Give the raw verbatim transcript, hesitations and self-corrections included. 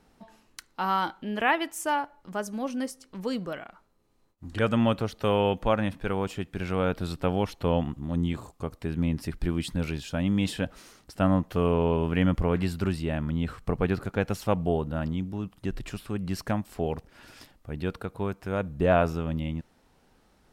А, нравится возможность выбора. Я думаю, то, что парни в первую очередь переживают из-за того, что у них как-то изменится их привычная жизнь, что они меньше станут время проводить с друзьями, у них пропадет какая-то свобода, они будут где-то чувствовать дискомфорт, пойдет какое-то обязывание.